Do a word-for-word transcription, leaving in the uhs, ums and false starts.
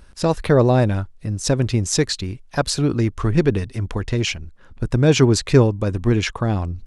South Carolina, in seventeen sixty, absolutely prohibited importation, but the measure was killed by the British Crown.